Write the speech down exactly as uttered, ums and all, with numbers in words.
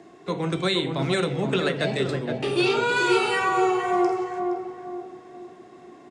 இப்போ கொண்டு போய் மம்மியோட மூக்குல லைட்டா தேய்ச்சு